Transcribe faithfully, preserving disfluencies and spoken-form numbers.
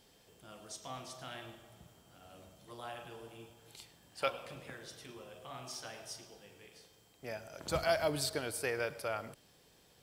uh, response time, uh, reliability, so how it compares to an on-site S Q L database. Yeah, so I, I was just going to say that um,